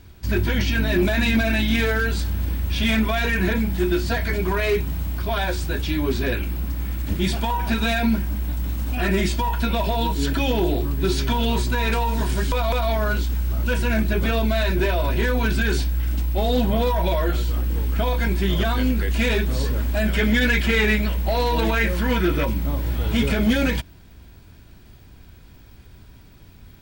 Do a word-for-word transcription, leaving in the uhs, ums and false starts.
Institution in many, many years, she invited him to the second grade class that she was in. He spoke to them, and he spoke to the whole school. The school stayed over for twelve hours listening to Bill Mandel. Here was this old warhorse talking to young kids and communicating all the way through to them. He communicated.